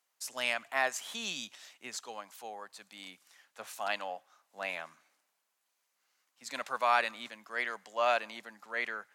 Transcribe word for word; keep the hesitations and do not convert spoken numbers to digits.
Lamb as he is going forward to be the final lamb. He's going to provide an even greater blood, an even greater